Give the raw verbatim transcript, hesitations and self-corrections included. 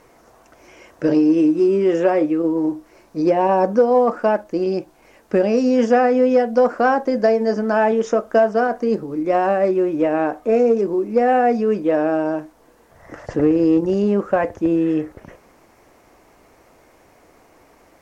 Приїжджаю я до хати, приїжджаю я до хати, да й не знаю, що казати. Гуляю я, ей, гуляю я, свині в хаті.